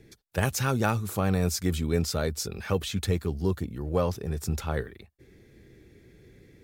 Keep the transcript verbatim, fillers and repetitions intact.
That's how Yahoo Finance gives you insights and helps you take a look at your wealth in its entirety.